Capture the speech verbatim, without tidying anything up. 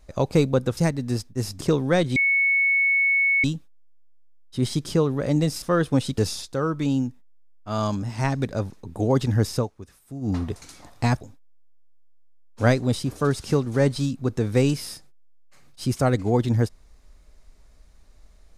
Okay, but the had to this this kill Reggie. She she killed, and this first when she disturbing um habit of gorging herself with food, apple. Right when she first killed Reggie with the vase, she started gorging herself.